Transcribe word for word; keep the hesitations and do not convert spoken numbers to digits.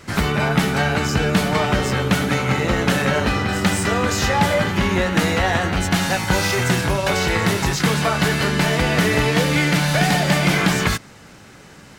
As it was in the beginning, so shall it be in the end. That bullshit is bullshit, it just goes by different names.